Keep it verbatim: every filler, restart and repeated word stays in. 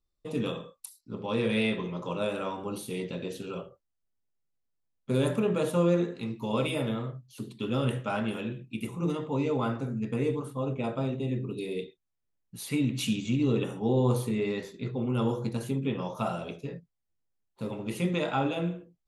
este lo, lo podía ver porque me acordaba de Dragon Ball Z, qué sé yo. Pero después lo empezó a ver en coreano, subtitulado en español, y te juro que no podía aguantar. Le pedí por favor que apague el tele porque, no sé, el chillido de las voces, es como una voz que está siempre enojada, ¿viste? O sea, como que siempre hablan